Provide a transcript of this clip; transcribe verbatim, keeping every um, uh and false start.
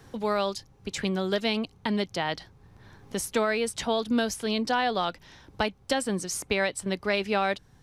world between the living and the dead. The story is told mostly in dialogue by dozens of spirits in the graveyard